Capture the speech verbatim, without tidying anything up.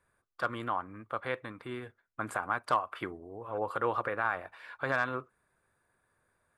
จะมีหนอนประเภทหนึ่งที่มันสามารถเจาะผิวอะโวคาโดเข้าไปได้อะเพราะฉะนั้น